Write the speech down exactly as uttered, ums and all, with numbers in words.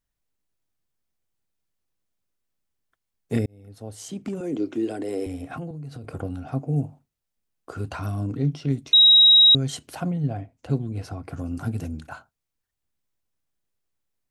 예, 그래서 십이월 육 일 날에 한국에서 결혼을 하고 그 다음 일주일 뒤 십삼 일 날 태국에서 결혼하게 됩니다.